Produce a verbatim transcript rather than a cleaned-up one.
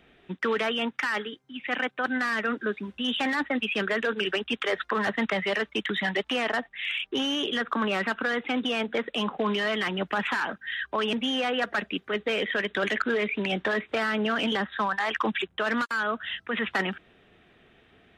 y en Cali, y se retornaron los indígenas en diciembre del dos mil veintitrés por una sentencia de restitución de tierras, y las comunidades afrodescendientes en junio del año pasado. Hoy en día, y a partir pues de sobre todo el recrudecimiento de este año en la zona del conflicto armado, pues están en